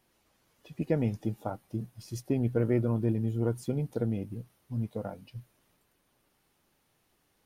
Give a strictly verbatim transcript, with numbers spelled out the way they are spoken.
Tipicamente, infatti, i sistemi prevedono delle misurazioni intermedie, monitoraggio.